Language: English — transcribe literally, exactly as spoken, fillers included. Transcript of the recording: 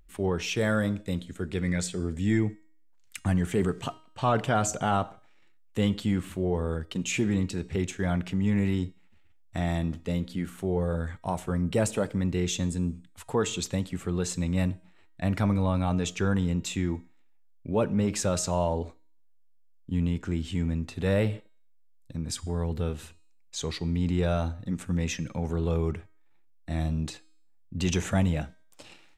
for sharing. Thank you for giving us a review on your favorite po- podcast app. Thank you for contributing to the Patreon community. And thank you for offering guest recommendations. And of course, just thank you for listening in and coming along on this journey into what makes us all uniquely human today in this world of social media, information overload, and digiphrenia.